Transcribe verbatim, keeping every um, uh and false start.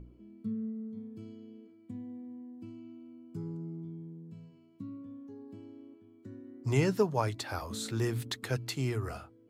Near the White House lived Katira,